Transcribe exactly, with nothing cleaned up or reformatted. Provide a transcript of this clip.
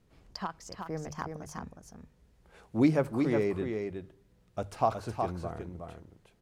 toxic, toxic for your metabolism. For your metabolism. We have created, we have created a toxic, a toxic environment. environment.